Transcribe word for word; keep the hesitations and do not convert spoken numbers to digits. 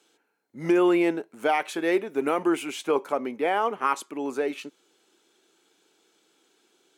million vaccinated. The numbers are still coming down. Hospitalization